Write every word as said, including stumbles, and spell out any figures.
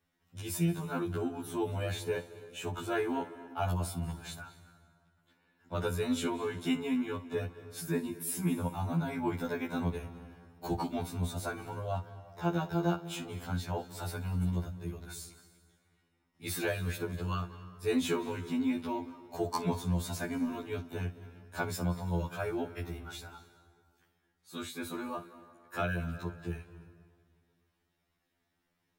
犠牲となる動物を燃やして贖罪を表すものでした。また全焼の生贄によってすでに罪の贖いをいただけたので、穀物の捧げ物はただただ主に感謝を捧げるものだったようです。イスラエルの人々は全焼の生贄と穀物の捧げ物によって神様との和解を得ていました。そしてそれは彼らにとって